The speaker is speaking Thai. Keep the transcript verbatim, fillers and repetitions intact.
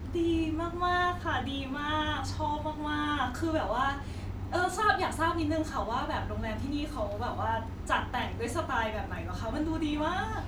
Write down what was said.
ดีมากๆค่ะดีมากชอบมากๆคือแบบว่าเออทราบอยากทราบนิดนึงค่ะว่าแบบโรงแรมที่นี่เขาแบบว่าจัดแต่งด้วยสไตล์แบบไหนเหรอคะมันดูดีมาก